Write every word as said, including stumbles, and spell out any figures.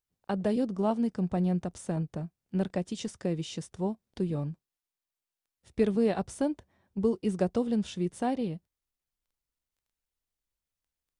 Отдает главный компонент абсента – наркотическое вещество туйон. Впервые абсент был изготовлен в Швейцарии